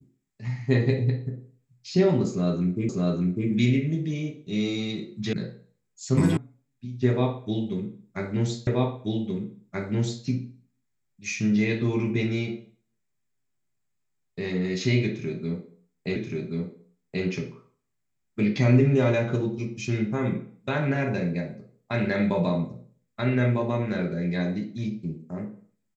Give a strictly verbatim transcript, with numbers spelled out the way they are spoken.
Şey olması lazım, lazım. Belirli bir e, cevap. Sanırım bir cevap buldum. Agnostik cevap buldum. Agnostik düşünceye doğru beni e, şey götürüyordu. E, götürüyordu en çok. Böyle kendimle alakalı oturup düşündüm. Tamam, ben nereden geldim? Annem babamdı. Annem babam nereden geldi? İlk insan.